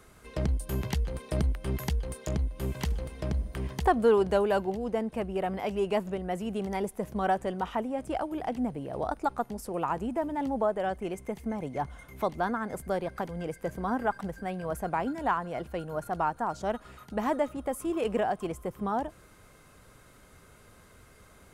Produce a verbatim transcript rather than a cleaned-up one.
تبذل الدولة جهودا كبيرة من أجل جذب المزيد من الاستثمارات المحلية أو الأجنبية، وأطلقت مصر العديد من المبادرات الاستثمارية فضلا عن إصدار قانون الاستثمار رقم اثنين وسبعين لعام ألفين وسبعة عشر بهدف تسهيل إجراءات الاستثمار